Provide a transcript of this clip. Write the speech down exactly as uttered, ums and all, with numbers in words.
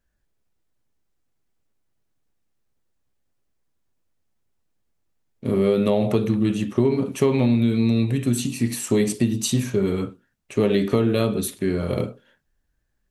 Euh, non, pas de double diplôme. Tu vois, mon, mon but aussi, c'est que ce soit expéditif, euh, tu vois, à l'école, là, parce que, euh,